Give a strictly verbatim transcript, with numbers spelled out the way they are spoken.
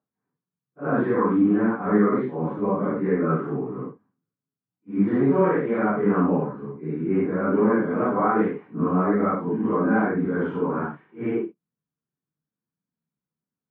La Gerolina aveva risposto a partire dal fondo. Il genitore era appena morto, evidente ragione per la quale non aveva potuto andare di persona, e